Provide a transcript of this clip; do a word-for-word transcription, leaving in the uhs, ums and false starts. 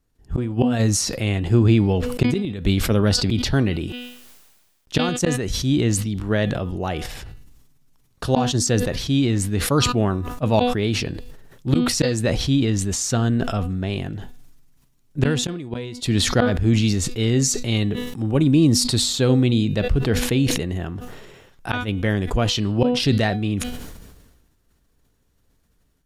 who he was and who he will continue to be for the rest of eternity. John says that he is the bread of life. Colossians says that he is the firstborn of all creation. Luke says that he is the Son of Man. There are so many ways to describe who Jesus is and what he means to so many that put their faith in him. I think bearing the question, what should that mean?